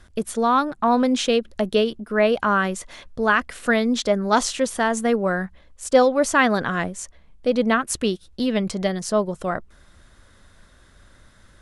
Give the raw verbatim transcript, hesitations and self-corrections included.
its long, almond-shaped, agate gray eyes, black-fringed and lustrous as they were, still were silent eyes. They did not speak, even to Dennis Oglethorpe.